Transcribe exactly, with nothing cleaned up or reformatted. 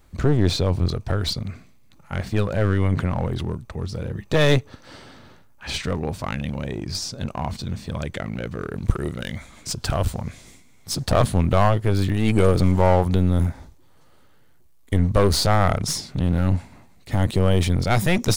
improve yourself as a person. I feel everyone can always work towards that every day. I struggle finding ways and often feel like I'm never improving. It's a tough one. It's a tough one, dog, because your ego is involved in the in both sides, you know, calculations. I think the